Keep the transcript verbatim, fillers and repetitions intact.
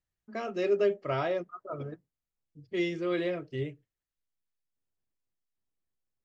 Cadeira da praia, nada a ver. Fiz, eu olhei aqui.